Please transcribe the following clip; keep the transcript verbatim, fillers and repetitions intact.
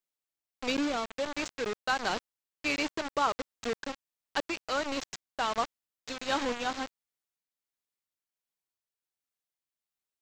ਮੇਰੀ ਆਮਦਨ ਦੇ ਸਰੋਤਾਂ ਨਾਲ ਕਿਹੜੇ ਸੰਭਾਵਿਤ ਜੋਖਮ ਅਤੇ ਅਨਿਸ਼ਚਿਤਤਾਵਾਂ ਜੁੜੀਆਂ ਹੋਈਆਂ ਹਨ?